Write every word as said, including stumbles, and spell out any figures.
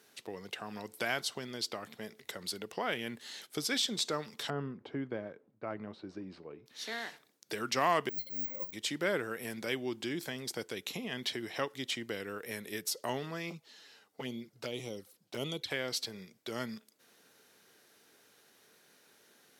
in the terminal, that's when this document comes into play. And physicians don't come to that diagnosis easily. Sure. Their job is to help get you better, and they will do things that they can to help get you better. And it's only when they have done the test and done